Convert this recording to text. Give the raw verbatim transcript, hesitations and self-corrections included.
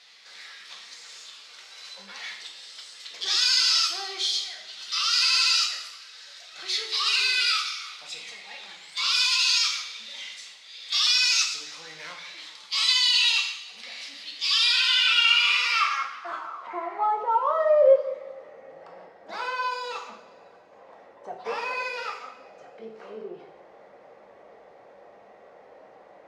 Push. Push your body. It's a white one. Is it recording now? We got two feet. Oh my God! It's a big, it's a big baby.